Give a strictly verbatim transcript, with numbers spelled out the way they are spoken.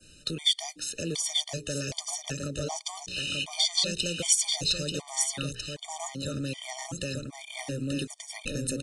turisták először eltalálták a Balaton, és esetleg egy hagyományat hagyja meg, de mondjuk a tizenkilencedik